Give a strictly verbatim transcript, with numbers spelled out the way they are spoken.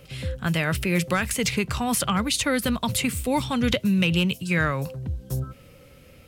And there are fears Brexit could cost Irish tourism up to four hundred million euro.